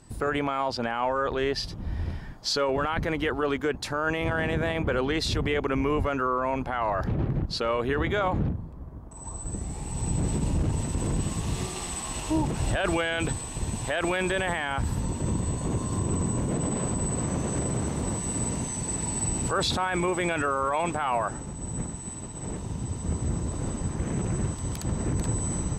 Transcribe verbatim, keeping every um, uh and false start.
thirty miles an hour at least. So we're not going to get really good turning or anything, but at least she'll be able to move under her own power. So here we go. Whew. Headwind, headwind and a half. First time moving under her own power.